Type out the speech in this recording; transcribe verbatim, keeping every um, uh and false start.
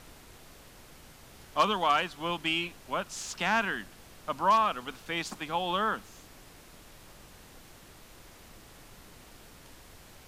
Otherwise, we'll be, what? Scattered abroad over the face of the whole earth.